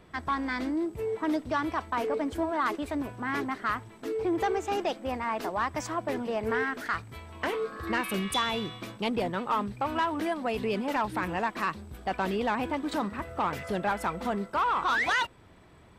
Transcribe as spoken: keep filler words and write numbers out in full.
ตอนนั้นพอนึกย้อนกลับไปก็เป็นช่วงเวลาที่สนุกมากนะคะถึงจะไม่ใช่เด็กเรียนอะไรแต่ว่าก็ชอบไปโรงเรียนมากค่ะอ่ะน่าสนใจงั้นเดี๋ยวน้องออมต้องเล่าเรื่องวัยเรียนให้เราฟังแล้วล่ะค่ะแต่ตอนนี้เราให้ท่านผู้ชมพักก่อนส่วนเราสองคนก็ของว่า